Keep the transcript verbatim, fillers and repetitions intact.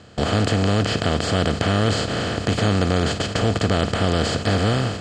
The hunting lodge outside of Paris became the most talked about palace ever.